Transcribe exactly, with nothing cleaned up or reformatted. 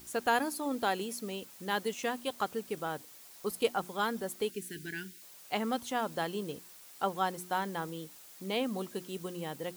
सतारह सौ उनतालीस में नादिर शाह के कत्ल के बाद उसके अफ़गान दस्ते के सरबराह अहमद शाह अब्दाली ने अफ़गानिस्तान नामी नए मुल्क की बुनियाद रखी।